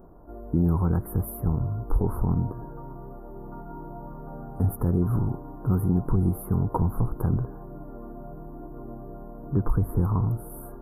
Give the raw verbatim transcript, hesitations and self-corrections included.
une relaxation profonde. Installez-vous dans une position confortable, de préférence